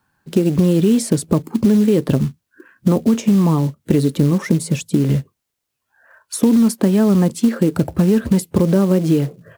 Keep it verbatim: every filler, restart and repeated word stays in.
Таких дней рейса с попутным ветром, но очень мал при затянувшемся штиле. Судно стояло на тихой, как поверхность пруда, воде,